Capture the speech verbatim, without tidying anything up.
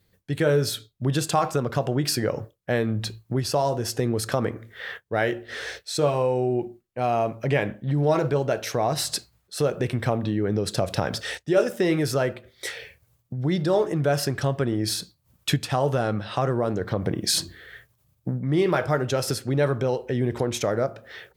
because we just talked to them a couple weeks ago and we saw this thing was coming, right? So um, again, you want to build that trust so that they can come to you in those tough times. The other thing is like, we don't invest in companies to tell them how to run their companies. Me and my partner Justice, we never built a unicorn startup.